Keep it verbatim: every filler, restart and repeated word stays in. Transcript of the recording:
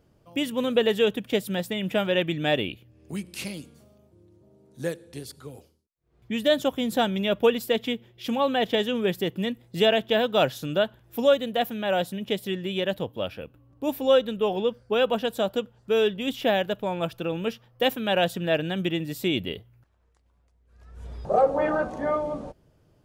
Biz bunun beləcə ötüb keçməsinə imkan verə bilmərik. Yüzdən çox insan Minneapolisdəki Şimal Mərkəzi Universitetinin ziyarətgahı qarşısında Floydun dəfn mərasiminin keçirildiyi yerə toplaşıb. Bu, Floydun doğulub, boya başa çatıb və öldüyü şəhərdə planlaşdırılmış dəfn mərasimlərindən birincisi idi.